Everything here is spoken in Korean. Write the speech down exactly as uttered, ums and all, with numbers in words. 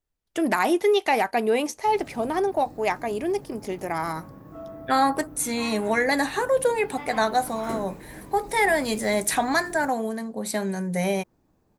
좀 나이 드니까 약간 여행 스타일도 변하는 것 같고 약간 이런 느낌이 들더라. 아, 그치. 원래는 하루 종일 밖에 나가서 호텔은 이제 잠만 자러 오는 곳이었는데